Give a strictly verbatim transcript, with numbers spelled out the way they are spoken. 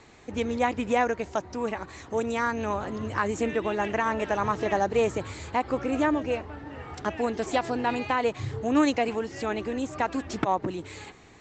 Di miliardi di euro che fattura ogni anno, ad esempio con l'andrangheta, la mafia calabrese. Ecco, crediamo che appunto sia fondamentale un'unica rivoluzione che unisca tutti i popoli.